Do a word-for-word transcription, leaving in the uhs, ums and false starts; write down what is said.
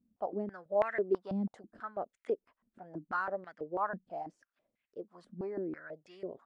but when the water began to come up thick from the bottom of the water cask, it was wearier a deal.